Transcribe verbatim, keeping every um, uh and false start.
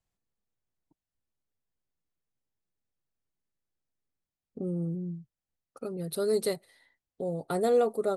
음, 그럼요. 저는 이제, 뭐, 아날로그라